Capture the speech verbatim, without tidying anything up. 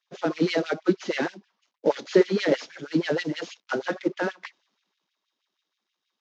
familia bakoitzean, hortzeria ezberdina denez, aldaketak